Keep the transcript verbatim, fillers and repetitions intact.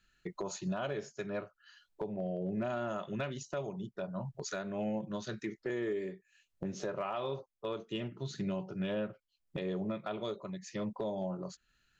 que cocinar es tener como una, una vista bonita, ¿no? O sea, no, no sentirte encerrado todo el tiempo, sino tener eh, una, algo de conexión con los